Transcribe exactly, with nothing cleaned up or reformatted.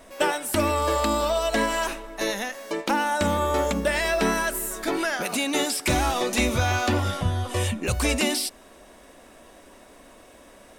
Tan sola, ¿a dónde vas? Me tienes cautivado, loco y des